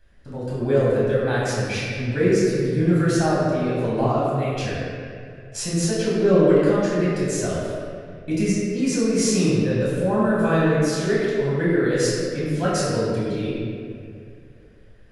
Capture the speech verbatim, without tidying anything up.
to will that their maxim should be raised to the universality of the law of nature. Since such a will would contradict itself, it is easily seen that the former violates strict or rigorous, inflexible duty,